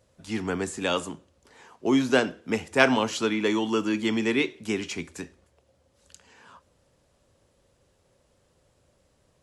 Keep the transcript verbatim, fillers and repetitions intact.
girmemesi lazım. O yüzden mehter marşlarıyla yolladığı gemileri geri çekti.